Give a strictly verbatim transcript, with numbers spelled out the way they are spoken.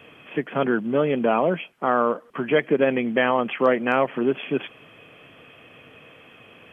six hundred million dollars. Our projected ending balance right now for this fiscal